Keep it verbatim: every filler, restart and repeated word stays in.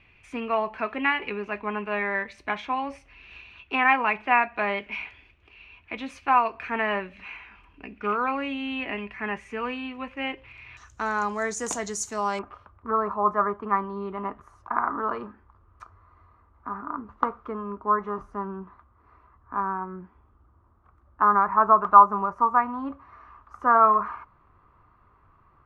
single coconut. It was like one of their specials, and I liked that, but I just felt kind of like girly and kind of silly with it. Um, whereas this, I just feel like really holds everything I need, and it's um, really um, thick and gorgeous, and um, I don't know, it has all the bells and whistles I need. So